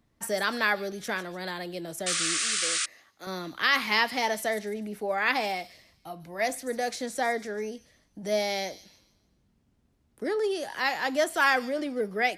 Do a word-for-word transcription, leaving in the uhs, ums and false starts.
I said, I'm not really trying to run out and get no surgery either. Um, I have had a surgery before. I had a breast reduction surgery that really, I, I guess I really regret